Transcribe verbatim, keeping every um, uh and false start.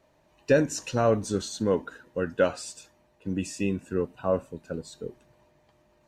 Dense clouds of smoke or dust can be seen through a powerful telescope.